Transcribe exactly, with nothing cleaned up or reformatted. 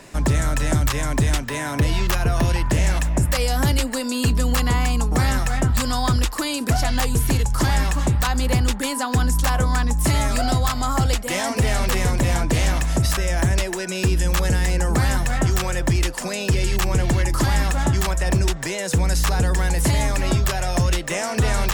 Down, down, down, down, down. Now you gotta hold it down. Stay a hundred with me even when I ain't around. You know I'm the queen, bitch. I know you see the crown. Buy me that new Benz, I wanna slide around the town. You know I'ma hold it down, down, down, down, down. Stay a hundred with me even when I ain't around. You wanna be the queen, yeah, you wanna wear the crown. You want that new Benz, wanna slide around the town, and you gotta hold it down, down.